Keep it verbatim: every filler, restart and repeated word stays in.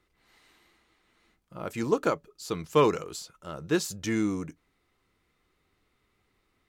Uh, if you look up some photos, uh, this dude